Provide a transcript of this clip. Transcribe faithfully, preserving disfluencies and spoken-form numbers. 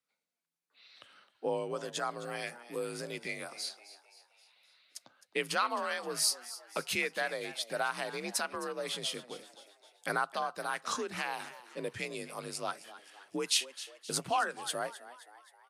or whether Ja Morant was anything else. If Ja Morant was a kid that age that I had any type of relationship with, and I thought that I could have an opinion on his life, which is a part of this, right?